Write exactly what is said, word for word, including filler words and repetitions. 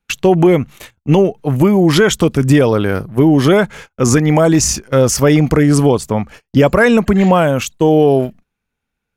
чтобы, ну, вы уже что-то делали, вы уже занимались э, своим производством. Я правильно понимаю, что